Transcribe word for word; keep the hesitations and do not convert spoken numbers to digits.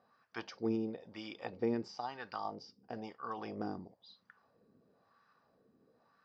between the advanced cynodonts and the early mammals.